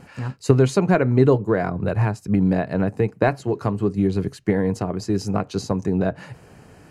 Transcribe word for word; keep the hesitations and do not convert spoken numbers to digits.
Yeah. So there's some kind of middle ground that has to be met. And I think that's what comes with years of experience. Obviously, this is not just something that